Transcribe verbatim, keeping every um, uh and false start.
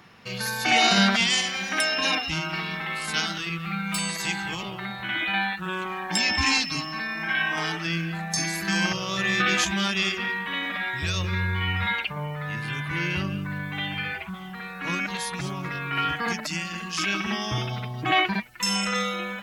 И сияние написанных стихов, непридуманных историй, лишь морей лед не закует. Он не сможет, где же море?